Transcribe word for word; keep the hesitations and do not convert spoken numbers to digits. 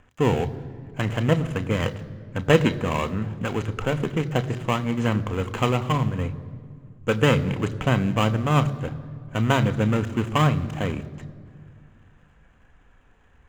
For, and can never forget, a bedded garden that was a perfectly satisfying example of colour harmony. But then it was planned by the master, a man of the most refined taste.